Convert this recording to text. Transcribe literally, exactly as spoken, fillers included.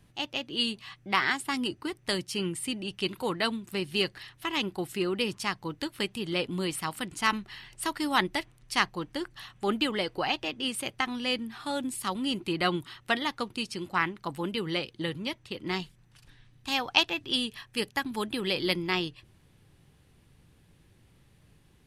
ét ét i đã ra nghị quyết tờ trình xin ý kiến cổ đông về việc phát hành cổ phiếu để trả cổ tức với tỷ lệ mười sáu phần trăm. Sau khi hoàn tất trả cổ tức, vốn điều lệ của ét ét i sẽ tăng lên hơn sáu nghìn tỷ đồng, vẫn là công ty chứng khoán có vốn điều lệ lớn nhất hiện nay. Theo ét ét i, việc tăng vốn điều lệ lần này